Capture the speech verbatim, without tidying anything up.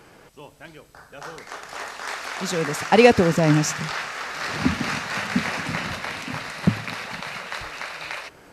以上です。ありがとうございました。